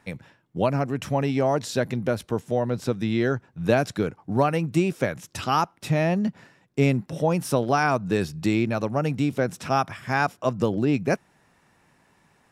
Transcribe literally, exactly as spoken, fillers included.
one hundred twenty yards, second best performance of the year. That's good. Running defense, top ten in points allowed this D. Now, the running defense, top half of the league. That's